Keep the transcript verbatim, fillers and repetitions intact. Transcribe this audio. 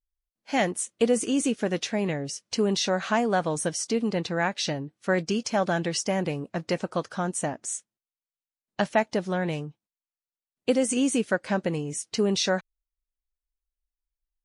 Hence, it is easy for the trainers to ensure high levels of student interaction for a detailed understanding of difficult concepts. Effective learning. It is easy for companies to ensure